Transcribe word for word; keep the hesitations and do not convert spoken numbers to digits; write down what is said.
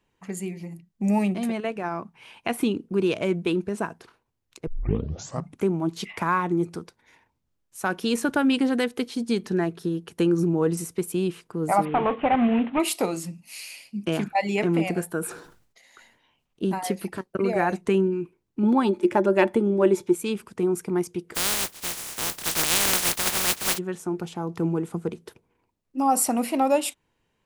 inclusive. É Muito. meio legal. É assim, guria, é bem pesado, sabe? Tem um monte de carne e tudo. Só que isso a tua amiga já deve ter te dito, né? Que, que tem os molhos específicos Ela e... falou que era muito gostoso, que É, valia a é muito pena. gostoso. E, Ai, eu tipo, fiquei cada lugar curiosa. tem muito, e cada lugar tem um molho específico, tem uns que é mais picante. É uma diversão tu achar o teu molho favorito. Nossa, no final das